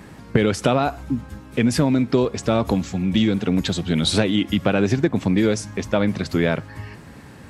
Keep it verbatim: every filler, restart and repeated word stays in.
pero estaba, en ese momento estaba confundido entre muchas opciones. O sea, y, y para decirte confundido es, estaba entre estudiar